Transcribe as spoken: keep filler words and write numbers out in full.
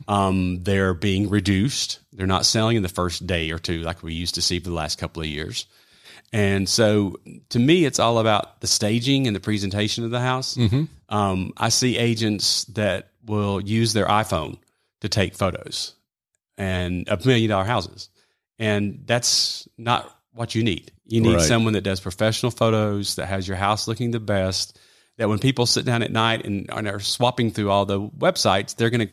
Um, they're being reduced. They're not selling in the first day or two like we used to see for the last couple of years. And so to me, it's all about the staging and the presentation of the house. Mm-hmm. Um, I see agents that will use their iPhone to take photos and of million dollar houses. And that's not what you need. You need right. someone that does professional photos, that has your house looking the best, that when people sit down at night and, and are swapping through all the websites, they're going to